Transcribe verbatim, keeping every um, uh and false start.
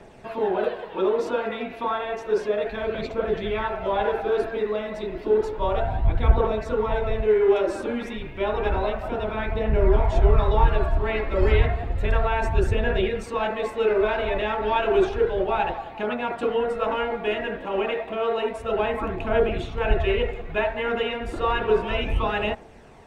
Forward, we'll also need Finance the Centre. Kobe strategy out wider. First bid lands in Thought Spotter. A couple of lengths away then to uh, Susie Bella, and a length further back then to Rockshaw, and a line of three at the rear. Ten Alas the Centre, the inside Miss Literati, and out wider was Triple One. Coming up towards the home bend, and Poetic Pearl leads the way from Kobe strategy. Back near the inside was Need Finance.